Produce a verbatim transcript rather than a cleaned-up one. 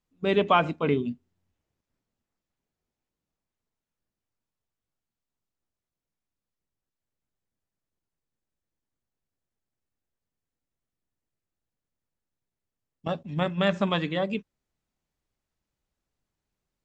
मेरे पास ही पड़ी हुई। मैं मैं मैं समझ गया कि